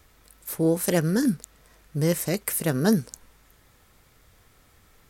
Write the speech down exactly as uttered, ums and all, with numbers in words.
Få fremmen med fikk fremmen.